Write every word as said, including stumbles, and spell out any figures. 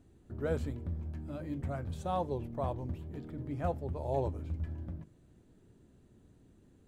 addressing uh, in trying to solve those problems, it could be helpful to all of us.